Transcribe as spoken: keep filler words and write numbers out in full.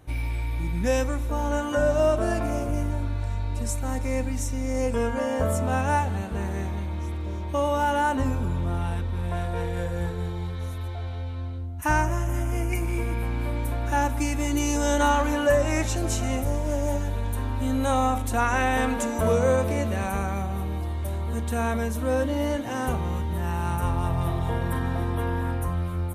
You'd never fall in love again, just like every cigarette's my last. Oh, while I knew my best, I, I've given you in our relationship enough time to work it out. The time is running out.